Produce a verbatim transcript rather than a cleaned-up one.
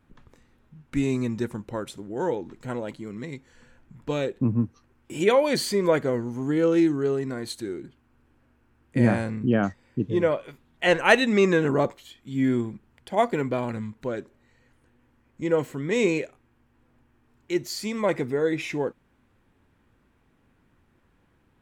being in different parts of the world, kind of like you and me. But mm-hmm. he always seemed like a really, really nice dude. And, yeah, yeah you know, and I didn't mean to interrupt you talking about him, but, you know, for me, it seemed like a very short